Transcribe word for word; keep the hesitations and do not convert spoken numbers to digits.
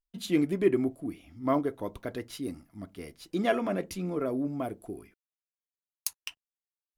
chieng' dhi bedo mokwe maonge koth kata chieng' makech. Inyalo mana ting'o raum mar koyo.